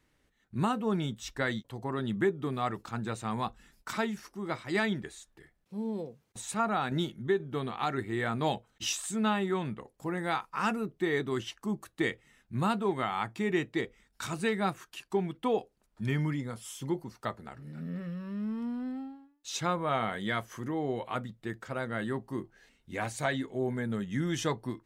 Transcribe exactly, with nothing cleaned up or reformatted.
窓に近いところにベッドのある患者さんは回復が早いんですって。さらにベッドのある部屋の室内温度、これがある程度低くて窓が開けれて風が吹き込むと眠りがすごく深くなるんだって。うーん、シャワーや風呂を浴びてからがよく、野菜多めの夕食、